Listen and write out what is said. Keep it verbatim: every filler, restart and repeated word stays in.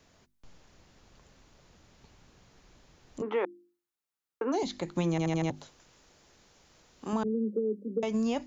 Джой, знаешь, как меня нет? Маленькая тебя не